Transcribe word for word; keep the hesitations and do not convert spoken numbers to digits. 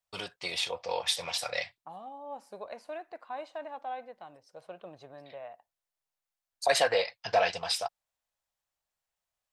売るっていう仕事をしてましたね。ああ、すごい。え、それって会社で働いてたんですか？それとも自分で？会社で働いてました。